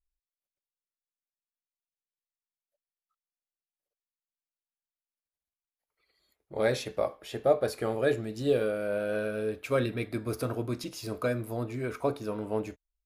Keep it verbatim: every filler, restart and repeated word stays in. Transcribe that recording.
Ouais, je sais pas. Je sais pas parce qu'en vrai, je me dis, euh, tu vois, les mecs de Boston Robotics, ils ont quand même vendu, je crois qu'ils en ont vendu.